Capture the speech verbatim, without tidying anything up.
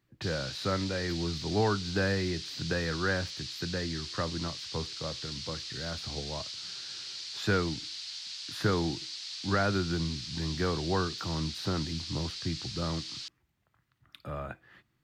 uh, Sunday was the Lord's day. It's the day of rest. It's the day you're probably not supposed to go out there and bust your ass a whole lot. So, so rather than, than go to work on Sunday, most people don't, uh,